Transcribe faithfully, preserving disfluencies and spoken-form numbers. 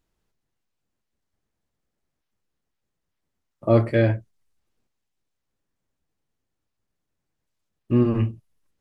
اوكي. امم